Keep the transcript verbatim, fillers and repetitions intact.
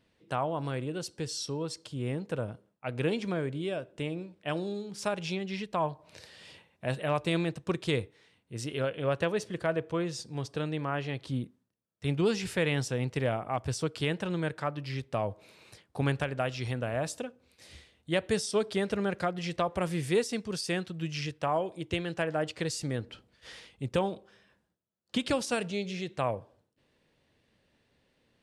Tal, a maioria das pessoas que entra, a grande maioria tem, é um sardinha digital. Ela tem aumento. Por quê? Eu, eu até vou explicar depois, mostrando a imagem aqui. Tem duas diferenças entre a, a pessoa que entra no mercado digital com mentalidade de renda extra e a pessoa que entra no mercado digital para viver cem por cento do digital e tem mentalidade de crescimento. Então, o que, que é o sardinha digital?